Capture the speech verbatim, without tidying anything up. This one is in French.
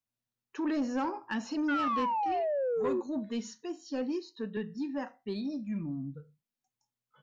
Tous les ans, un séminaire d'été regroupe des spécialistes de divers pays du monde.